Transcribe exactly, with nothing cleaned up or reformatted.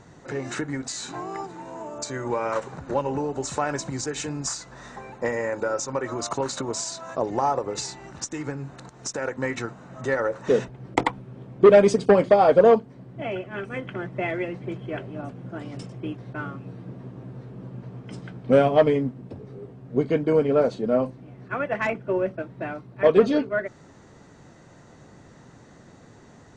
Paying tributes to uh, one of Louisville's finest musicians and uh, somebody who is close to us, a lot of us, Stephen Static Major Garrett. Good. B ninety-six point five, hello? Hey, um, I just want to say I really appreciate y'all playing Steve's songs. Well, I mean, we couldn't do any less, you know? Yeah. I went to high school with him, so. Oh, I did you?